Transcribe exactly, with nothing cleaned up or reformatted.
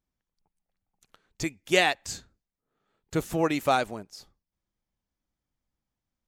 to get to forty-five wins.